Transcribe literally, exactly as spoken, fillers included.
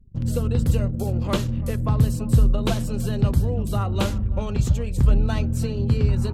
So this dirt won't hurt if I listen to the lessons and the rules I learned on these streets for nineteen years.